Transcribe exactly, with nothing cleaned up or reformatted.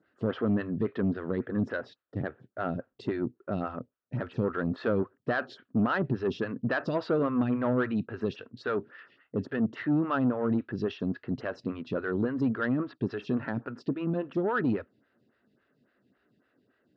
force women victims of rape and incest to have uh, to uh, have children. So that's my position. That's also a minority position. So it's been two minority positions contesting each other. Lindsey Graham's position happens to be majority of